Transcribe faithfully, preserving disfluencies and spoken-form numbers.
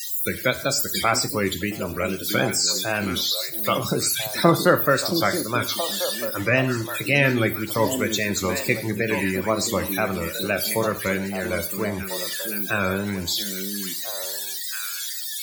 Like that, that's the classic way to beat an umbrella defense, and that was that was our first attack of the match. And then again, like we talked about James Lowe's kicking ability, what it's like having a left footer playing in your left wing, and